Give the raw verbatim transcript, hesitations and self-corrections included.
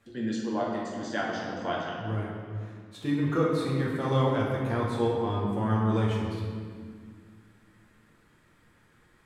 been this reluctance to establish new fledging. Right. Stephen Cook, Senior Fellow at the Council on Foreign Relations.